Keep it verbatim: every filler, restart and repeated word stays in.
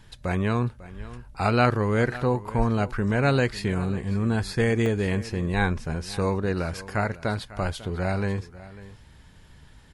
Español, habla Roberto con la primera lección en una serie de enseñanzas sobre las cartas pastorales